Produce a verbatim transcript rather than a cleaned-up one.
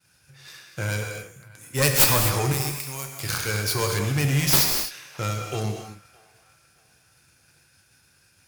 Äh, jetzt habe ich auch nicht genug, ich äh, suche nie Menüs äh, und